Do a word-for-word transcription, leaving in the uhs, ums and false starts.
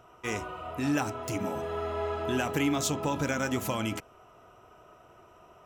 L'attimo, la prima soap opera radiofonica